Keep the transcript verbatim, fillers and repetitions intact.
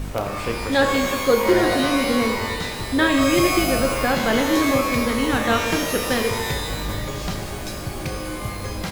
నాకు ఇంక కొద్ది రోజులే మిగిలింది. నా ఇమ్యూనిటీ వ్యవస్థ బలహీనమవుతుందని ఆ డాక్టర్ చెప్పారు.